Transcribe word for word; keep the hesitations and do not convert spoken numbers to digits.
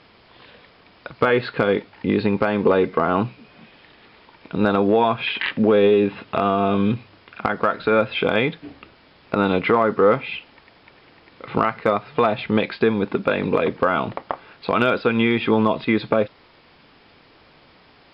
a base coat using Baneblade Brown, and then a wash with um, Agrax Earthshade, and then a dry brush of Rakarth Flesh mixed in with the Baneblade Brown. So I know it's unusual not to use a base